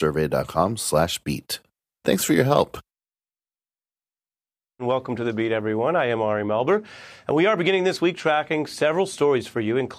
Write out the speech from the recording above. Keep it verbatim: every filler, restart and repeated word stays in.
survey.com slash beat. Thanks for your help. Welcome to The Beat, everyone. I am Ari Melber, and we are beginning this week tracking several stories for you, including